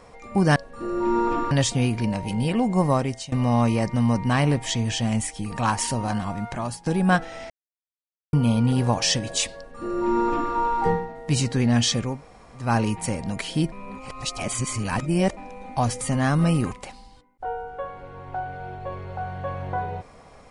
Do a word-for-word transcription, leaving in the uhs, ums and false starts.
U današnjoj igli na vinilu govorit ćemo o jednom od najlepših ženskih glasova na ovim prostorima, Neni Ivošević. Biće tu i naše rubrike Dva lica jednog hita, Šće se Siladijer, Osce nama i Jute.